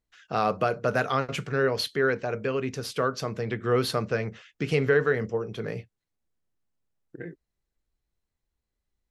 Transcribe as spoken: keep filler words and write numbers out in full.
Uh, but but that entrepreneurial spirit, that ability to start something, to grow something, became very, very important to me. Great.